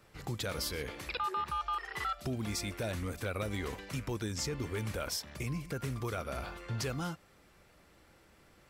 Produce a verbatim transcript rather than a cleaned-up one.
Escucharse. Publicita en nuestra radio y potencia tus ventas en esta temporada. Llama